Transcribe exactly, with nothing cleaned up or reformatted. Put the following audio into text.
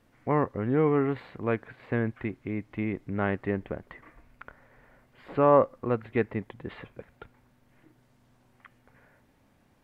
or viewers like seventy, eighty, ninety and twenty. So let's get into this effect.